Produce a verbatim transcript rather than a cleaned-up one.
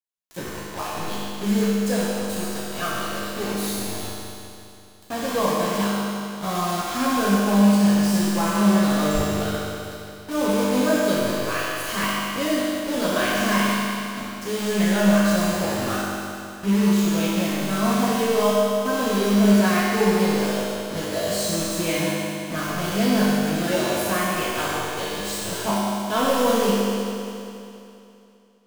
这个管理，就是政府是怎么样的落实。他就跟我分享，呃，他们工程是管理那个儿童的，那我说那怎么买菜？因为不能买菜，就是没办法生活嘛，民以食为天。然后他就说，他们就会在固定的那个时间，然后每天可能会有三点到五点的时候，然后如果你